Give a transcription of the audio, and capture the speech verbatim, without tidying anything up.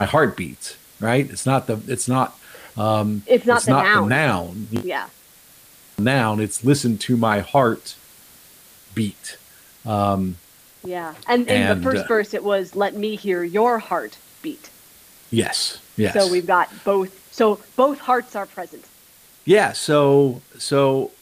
my heart beats, right? It's not the, it's not, um, it's not, it's the, not noun. the noun. Yeah. Noun. It's listen to my heart beat. Um, yeah. And in and, the first uh, verse, it was, let me hear your heart beat. Yes. Yes. So we've got both. So both hearts are present. Yeah. So, so